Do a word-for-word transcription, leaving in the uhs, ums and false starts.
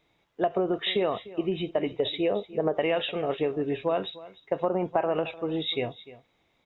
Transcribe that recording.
la producció i digitalització de materials sonors i audiovisuals que formin part de l'exposició.